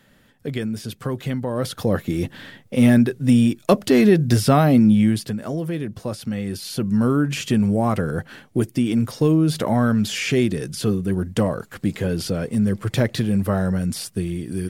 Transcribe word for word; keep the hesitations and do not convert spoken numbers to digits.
Again, this is ProCam Boris Clarkey, and the updated design used an elevated plus maze submerged in water with the enclosed arms shaded so that they were dark because uh, in their protected environments, the, the